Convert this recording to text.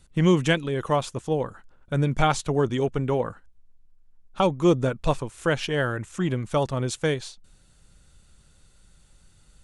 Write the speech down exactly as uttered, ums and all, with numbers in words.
He moved gently across the floor, and then passed toward the open door. How good that puff of fresh air and freedom felt on his face!